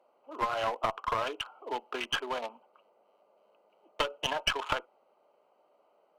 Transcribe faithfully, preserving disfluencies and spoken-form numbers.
rail upgrade, or B two N. But in actual fact,